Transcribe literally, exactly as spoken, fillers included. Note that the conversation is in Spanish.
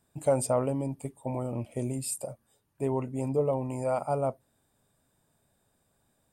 incansablemente como evangelista, devolviendo la unidad a la